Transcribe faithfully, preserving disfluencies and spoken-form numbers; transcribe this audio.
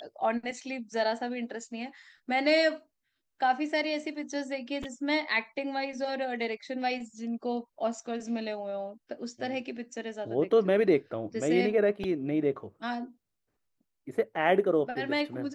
Honestly जरा सा भी इंटरेस्ट नहीं है। मैंने काफी सारी ऐसी पिक्चर्स देखी है जिसमें एक्टिंग वाइज और डायरेक्शन वाइज जिनको ऑस्कर्स मिले हुए हो, तो उस तरह की पिक्चरें ज्यादा वो तो मैं भी देखता हूँ, मैं ये नहीं कह रहा कि नहीं देखो, इसे ऐड करो अपनी लिस्ट में।